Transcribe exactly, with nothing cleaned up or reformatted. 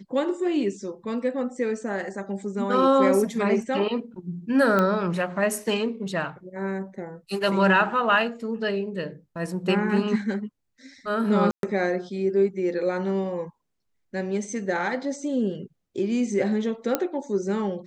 Quando foi isso? Quando que aconteceu essa, essa confusão aí? Foi a Nossa, última faz eleição? tempo. Não, já faz tempo já. Ah, tá. Ainda Entendi. morava lá e tudo ainda. Faz um Ah, tempinho. tá. Nossa, Aham. cara, que doideira. Lá no, na minha cidade, assim, eles arranjam tanta confusão.